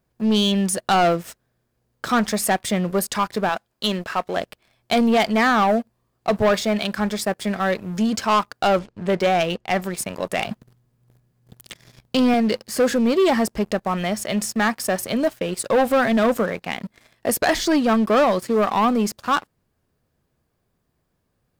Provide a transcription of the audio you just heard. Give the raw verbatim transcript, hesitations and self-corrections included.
means of contraception was talked about in public. And yet now, abortion and contraception are the talk of the day, every single day. And social media has picked up on this and smacks us in the face over and over again, especially young girls who are on these platforms.